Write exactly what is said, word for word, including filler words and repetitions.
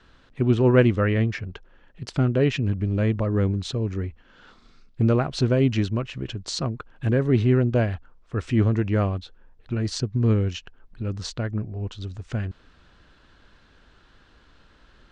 It was already very ancient. Its foundation had been laid by Roman soldiery. In the lapse of ages much of it had sunk, and every here and there, for a few hundred yards, it lay submerged below the stagnant waters of the fen.